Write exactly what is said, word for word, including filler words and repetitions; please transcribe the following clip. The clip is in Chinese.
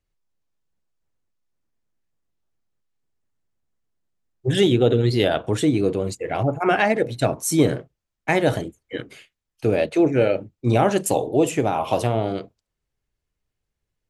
不是一个东西，不是一个东西。然后他们挨着比较近，挨着很近。对，就是你要是走过去吧，好像